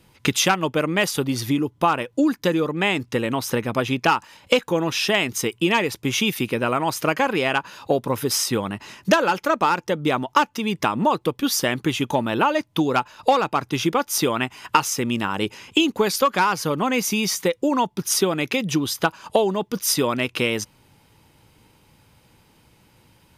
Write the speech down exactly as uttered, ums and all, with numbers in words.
che ci hanno permesso di sviluppare ulteriormente le nostre capacità e conoscenze in aree specifiche della nostra carriera o professione. Dall'altra parte abbiamo attività molto più semplici come la lettura o la partecipazione a seminari. In questo caso non esiste un'opzione che è giusta o un'opzione che è